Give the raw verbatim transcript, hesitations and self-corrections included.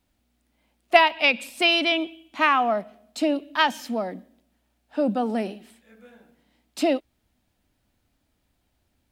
that exceeding power to usward who believe. Amen. To